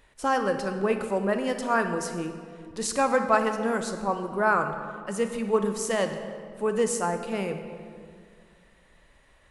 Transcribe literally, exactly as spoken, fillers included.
Silent and wakeful many a time was he, discovered by his nurse upon the ground, as if he would have said, "For this I came."